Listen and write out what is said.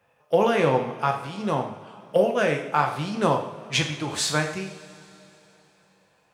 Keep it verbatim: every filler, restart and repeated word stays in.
olejom a vínom, olej a víno, že by Duch Svätý?